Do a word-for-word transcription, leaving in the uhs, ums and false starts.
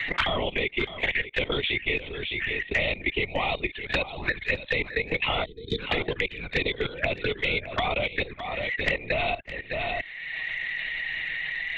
Carl making the Hershey Kiss, Hershey Kiss, and became wildly successful. And same thing with Heinz. They were making vinegar as their main product and product, and uh, and uh.